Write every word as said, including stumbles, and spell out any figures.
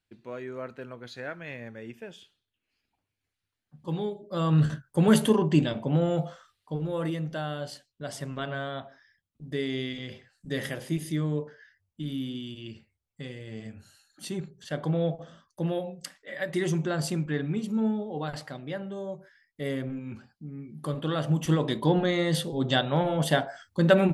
Si puedo ayudarte en lo que sea, me, me dices. ¿Cómo, um, cómo es tu rutina? ¿Cómo, cómo orientas la semana de, de ejercicio? Y eh, sí, o sea, ¿cómo, cómo eh, tienes un plan siempre el mismo o vas cambiando? Em, ¿controlas mucho lo que comes o ya no? O sea, cuéntame un